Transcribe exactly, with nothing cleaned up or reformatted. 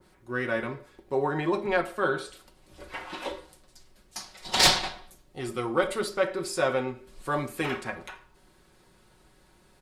great item. But what we're going to be looking at first is the Retrospective seven from Think Tank.